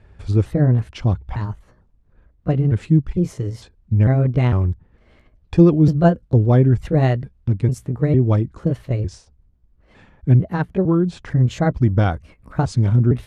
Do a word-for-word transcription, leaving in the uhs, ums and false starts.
It was a fair enough chalk path, but in a few places narrowed down, till it was but a whiter thread against the grey-white cliff face, and afterwards turned sharply back, crossing a hundred